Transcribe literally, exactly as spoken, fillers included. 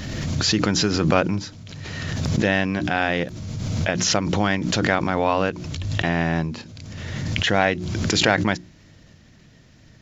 sequences of buttons. Then I, at some point, took out my wallet and tried to distract myself